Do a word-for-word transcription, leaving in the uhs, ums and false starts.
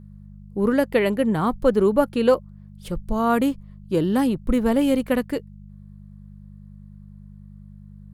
உருளக்கிழங்கு நாப்பது ரூபா கிலோ. யப்பாடி, எல்லாம் இப்படி விலை ஏறி கிடக்கு.